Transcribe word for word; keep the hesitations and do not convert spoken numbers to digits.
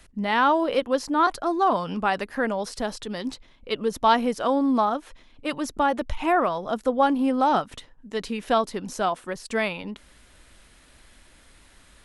Now it was not alone by the colonel's testament, it was by his own love, it was by the peril of the one he loved, that he felt himself restrained.